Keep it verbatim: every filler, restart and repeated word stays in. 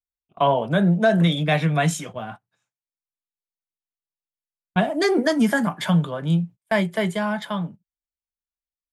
哦，那你那你应该是蛮喜欢。哎，那你那你在哪儿唱歌？你在在家唱